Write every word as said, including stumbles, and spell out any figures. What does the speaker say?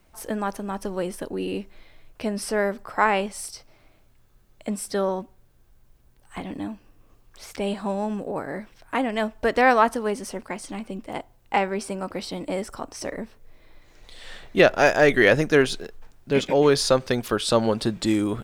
and lots and lots of ways that we can serve Christ and still, I don't know, stay home, or I don't know. But there are lots of ways to serve Christ, and I think that every single Christian is called to serve. Yeah, I, I agree. I think there's there's always something for someone to do